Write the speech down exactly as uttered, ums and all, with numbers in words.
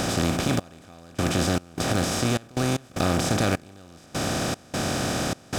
University Peabody College, which is in Tennessee, I believe, um, sent out an email